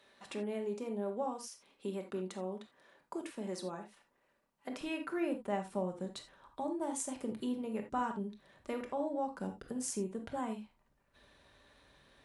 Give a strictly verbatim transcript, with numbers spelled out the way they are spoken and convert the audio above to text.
after an early dinner was, he had been told, good for his wife, and he agreed therefore that, on their second evening at Baden, they would all walk up and see the play.